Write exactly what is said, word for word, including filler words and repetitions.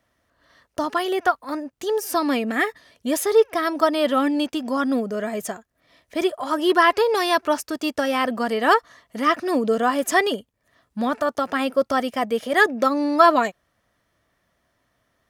तपाईँले त अन्तिम समयमा यसरी काम गर्ने रणनीति गर्नुहुँदो रहेछ, फेरि अघिबाटै नयाँ प्रस्तुती तयार गरेर राख्नुहुँदो रहेछ नि। म त तपाईँको तरिका देखेर दङ्ग भएँ।